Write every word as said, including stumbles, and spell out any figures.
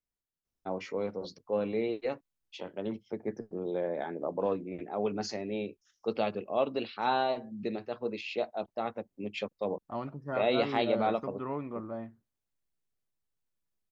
او شويه اصدقاء ليا شغالين في فكره ال- يعني الابراج دي، من اول مثلا ايه قطعه الارض لحد ما تاخد الشقه بتاعتك متشطبه. او انت في اي شغال حاجه بقى آه، علاقه شوب بال- دروينج ولا ايه؟